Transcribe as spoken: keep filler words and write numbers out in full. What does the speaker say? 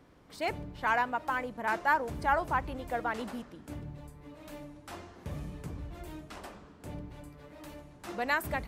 ક્ષેપ શાળામાં પાણી ભરાતા રોગચાળો ફાટી નીકળવાની ભીતિ. બનાસકાંઠા